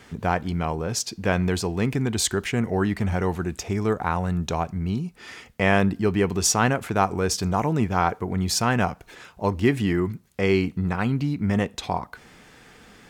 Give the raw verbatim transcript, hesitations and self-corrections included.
that email list, then there's a link in the description, or you can head over to taylor allen dot me and you'll be able to sign up for that list. And not only that, but when you sign up, I'll give you a ninety minute talk